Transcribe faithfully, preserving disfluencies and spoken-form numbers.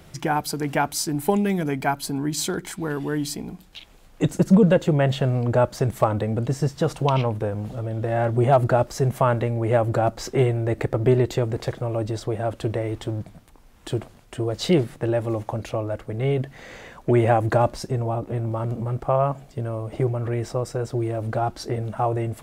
Gaps, are they gaps in funding? Are they gaps in research? Where, where are you seeing them? It's, it's good that you mention gaps in funding, but this is just one of them. I mean, there are, we have gaps in funding, we have gaps in the capability of the technologies we have today to, to, to achieve the level of control that we need. We have gaps in, in man, manpower, you know, human resources. We have gaps in how the